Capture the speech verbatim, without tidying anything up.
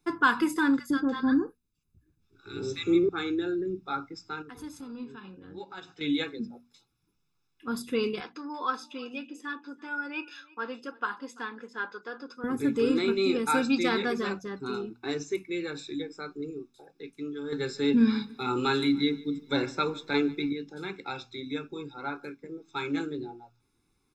पाकिस्तान के साथ था ना? सेमीफाइनल नहीं, पाकिस्तान। अच्छा सेमीफाइनल। वो ऑस्ट्रेलिया के साथ। ऑस्ट्रेलिया, तो वो ऑस्ट्रेलिया के साथ होता है और एक और एक जब पाकिस्तान के साथ होता है तो थोड़ा सा देशभक्ति वैसे भी ज्यादा जाग जाती है। ऐसे क्रेज ऑस्ट्रेलिया के साथ नहीं होता है, लेकिन जो है जैसे मान लीजिए कुछ वैसा उस टाइम पे ये था ना कि ऑस्ट्रेलिया को हरा करके हमें फाइनल में जाना था।